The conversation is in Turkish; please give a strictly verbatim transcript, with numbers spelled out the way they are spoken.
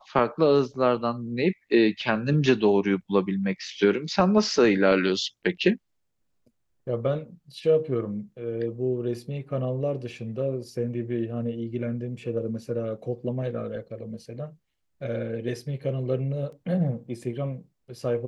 farklı ağızlardan dinleyip e, kendimce doğruyu bulabilmek istiyorum. Sen nasıl ilerliyorsun peki? Ya ben şey yapıyorum, e, bu resmi kanallar dışında senin gibi hani ilgilendiğim şeyler mesela kodlamayla alakalı mesela e, resmi kanallarını Instagram sayfalarını